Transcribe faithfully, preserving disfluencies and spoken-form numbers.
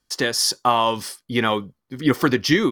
of, you know, you know, for the Jews